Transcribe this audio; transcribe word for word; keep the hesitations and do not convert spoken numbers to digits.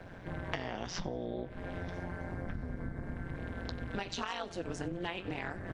Asshole. My childhood was a nightmare.